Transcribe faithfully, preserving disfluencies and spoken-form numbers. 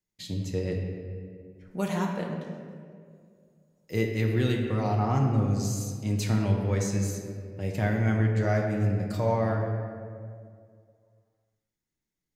To What happened? it, it really brought on those internal voices. Like I remember driving in the car